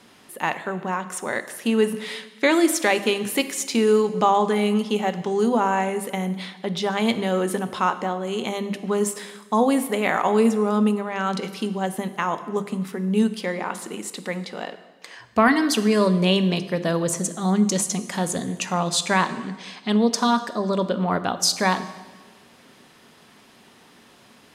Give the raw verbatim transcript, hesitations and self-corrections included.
at her waxworks. He was fairly striking, six two, balding. He had blue eyes and a giant nose and a pot belly, and was always there, always roaming around if he wasn't out looking for new curiosities to bring to it. Barnum's real name maker, though, was his own distant cousin, Charles Stratton, and we'll talk a little bit more about Stratton.